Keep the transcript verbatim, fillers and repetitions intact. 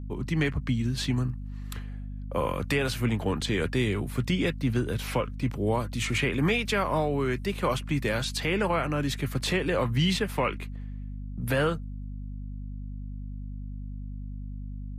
de er med på beatet, Simon. Og det er der selvfølgelig en grund til, og det er jo fordi, at de ved, at folk de bruger de sociale medier, og øh, det kan også blive deres talerør, når de skal fortælle og vise folk, hvad